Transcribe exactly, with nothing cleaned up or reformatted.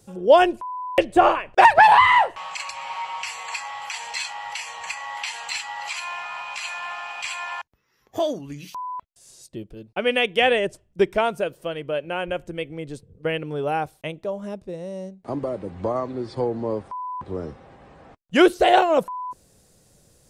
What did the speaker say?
one time. Back my house! Holy shit. Stupid. I mean, I get it. It's the concept's funny, but not enough to make me just randomly laugh. Ain't gonna happen. I'm about to bomb this whole motherfucking plane. You stay on a